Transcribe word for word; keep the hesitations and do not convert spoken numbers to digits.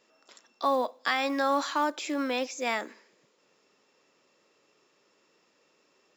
Oh, I know how to make them.